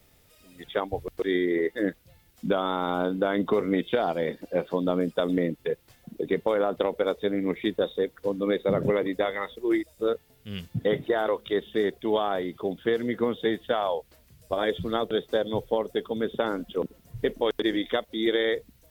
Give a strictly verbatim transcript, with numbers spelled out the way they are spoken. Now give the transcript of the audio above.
diciamo così, da, da incorniciare eh, fondamentalmente, perché poi l'altra operazione in uscita secondo me sarà quella di Douglas Luiz. Mm. È chiaro che se tu hai confermi con Seixão, vai su un altro esterno forte come Sancho e poi devi capire